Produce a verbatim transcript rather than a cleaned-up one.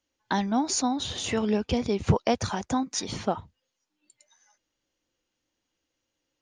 Un non-sens sur lequel il faut être attentif.